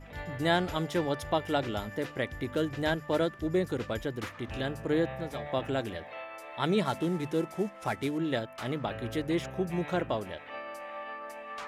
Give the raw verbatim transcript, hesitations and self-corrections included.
ज्ञान आमचें वचपाक लागलां तें प्रॅक्टिकल ज्ञान परत उबें करपाच्या दृश्टींतल्यान प्रयत्न जावपाक लागल्यात. आमी हातूंत भितर खूब फाटीं उरल्यात आनी बाकीचे देश खूब मुखार पावल्यात.